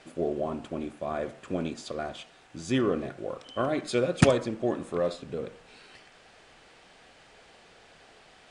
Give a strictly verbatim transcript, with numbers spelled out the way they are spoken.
four one two five two zero slash zero network. All right, so that's why it's important for us to do it.